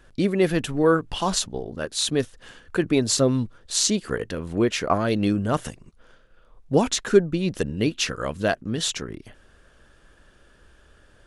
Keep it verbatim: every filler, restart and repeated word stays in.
even if it were possible that Smith could be in some secret of which I knew nothing. What could be the nature of that mystery?